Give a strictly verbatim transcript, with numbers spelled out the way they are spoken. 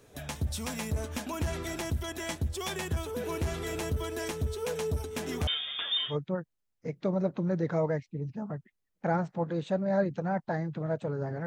वो तो एक तो मतलब तुमने देखा होगा एक्सपीरियंस क्या, बट ट्रांसपोर्टेशन में यार इतना टाइम तुम्हारा चला जाएगा ना